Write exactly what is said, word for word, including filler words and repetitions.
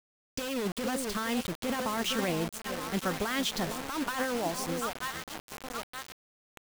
Day will give us time to get up our charades, and for Blanche to thump at her waltzes.